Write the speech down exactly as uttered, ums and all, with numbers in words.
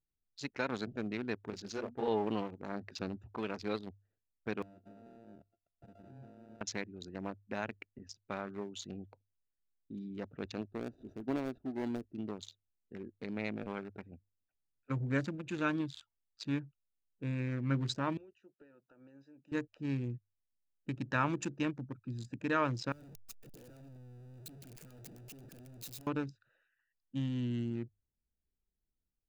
Sí, claro, es entendible, pues es el apodo de uno, ¿verdad? Que suena un poco gracioso, pero en serio, se llama Dark Sparrow cinco. Y aprovechando todo esto, ¿usted alguna vez jugó Metin dos, el MMORPG? Lo jugué hace muchos años, sí. Eh, me gustaba mucho, pero también sentía que, que quitaba mucho tiempo, porque si usted quería avanzar, muchas horas y